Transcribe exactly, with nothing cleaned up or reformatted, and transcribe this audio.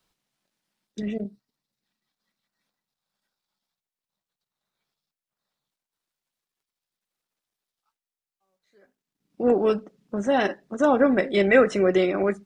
就是，我我我在我在澳洲没也没有进过电影院，我